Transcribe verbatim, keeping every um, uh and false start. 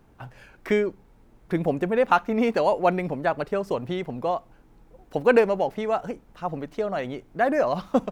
คือถึงผมจะไม่ได้พักที่นี่แต่ว่าวันนึงผมอยากมาเที่ยวสวนพี่ผมก็ผมก็เดินมาบอกพี่ว่าเฮ้ยพาผมไปเที่ยวหน่อยอย่างงี้ได้ด้วยเหรอ